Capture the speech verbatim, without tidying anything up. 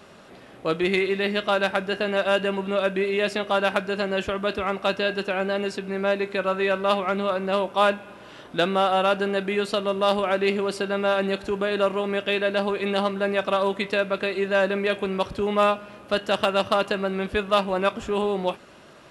وبه إليه قال حدثنا آدم بن أبي إياس قال حدثنا شعبة عن قتادة عن أنس بن مالك رضي الله عنه أنه قال لما أراد النبي صلى الله عليه وسلم أن يكتب إلى الروم قيل له إنهم لن يقرأوا كتابك إذا لم يكن مختوما فاتخذ خاتما من فضة ونقشه محمد